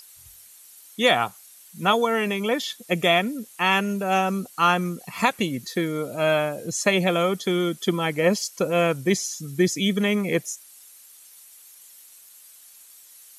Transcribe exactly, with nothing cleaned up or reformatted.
Yeah. Now we're in English again, and um, I'm happy to uh, say hello to, to my guest uh, this this evening. It's